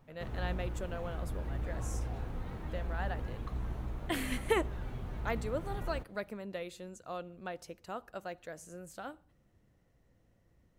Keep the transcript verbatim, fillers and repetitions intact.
And I made sure no one else wore my dress. Damn right I did. I do a lot of like recommendations on my TikTok of like dresses and stuff.